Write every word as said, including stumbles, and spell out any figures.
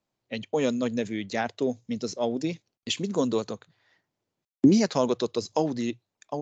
egy olyan nagy nevű gyártó, mint az Audi, és mit gondoltok? Miért hallgatott az Audi,